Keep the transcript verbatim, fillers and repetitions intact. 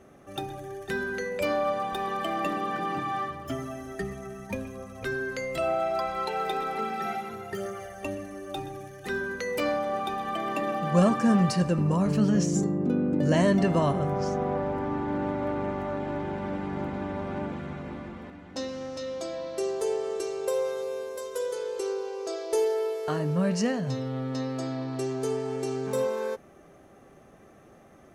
Welcome to the marvelous Land of Oz. I'm Mardell.